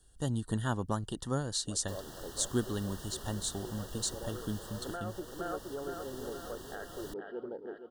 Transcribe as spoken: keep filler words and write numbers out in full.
Then you can have a blanket verse, he said, scribbling with his pencil on a piece of paper in front of him.